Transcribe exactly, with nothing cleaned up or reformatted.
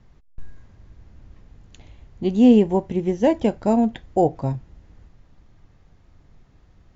где его привязать аккаунт okko